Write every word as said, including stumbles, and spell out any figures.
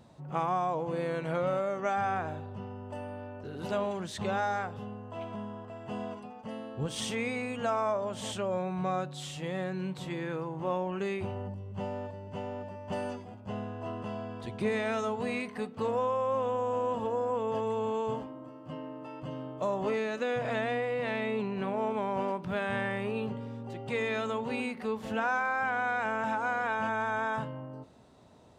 Oh, in her eyes there's no disguise. Well, she lost so much in Tivoli. Together we could go, oh, where there ain't no more pain. Together we could fly.